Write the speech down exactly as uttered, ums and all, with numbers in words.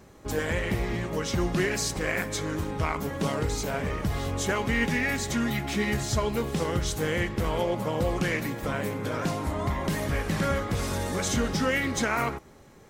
Day was your wrist tattoo, Bible verse say. Tell me this, do your kids on the first day? Don't hold anything. What's your dream job?